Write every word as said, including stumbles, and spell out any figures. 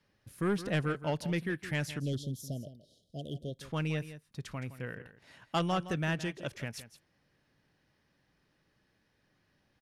First ever Ultimaker Transformation Summit on April twentieth to twenty-third. Unlock the magic of transformation.